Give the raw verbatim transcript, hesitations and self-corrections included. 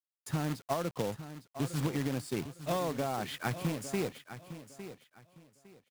Times article, this is what you're going to see. Oh gosh, I can't see it. I can't see it. I can't see it.